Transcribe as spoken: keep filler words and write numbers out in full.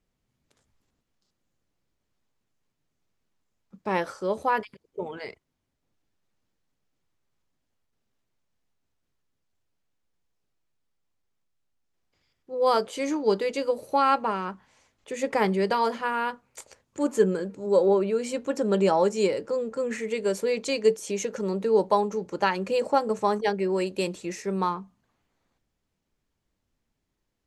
百合花的一个种类。我其实我对这个花吧，就是感觉到它不怎么，我我尤其不怎么了解，更更是这个，所以这个提示可能对我帮助不大。你可以换个方向给我一点提示吗？